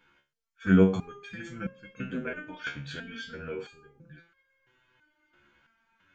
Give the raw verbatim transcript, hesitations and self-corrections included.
Für Lokomotiven entwickelte Maybach spezielle Schnelllaufvermögen.